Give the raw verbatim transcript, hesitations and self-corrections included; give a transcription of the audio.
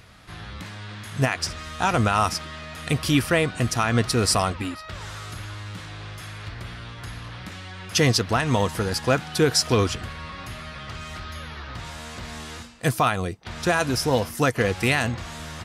Next, add a mask, and keyframe and time it to the song beat. Change the blend mode for this clip to exclusion. And finally, to add this little flicker at the end,